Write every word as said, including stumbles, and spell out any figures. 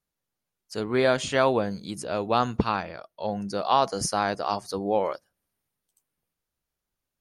The real Shelwyn is a vampire on the other side of the world.